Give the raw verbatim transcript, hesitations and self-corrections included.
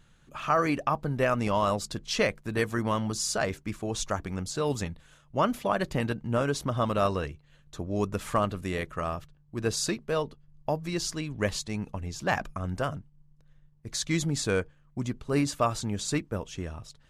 hurried up and down the aisles to check that everyone was safe before strapping themselves in. One flight attendant noticed Muhammad Ali toward the front of the aircraft with a seatbelt obviously resting on his lap undone. "Excuse me, sir, would you please fasten your seatbelt?" she asked.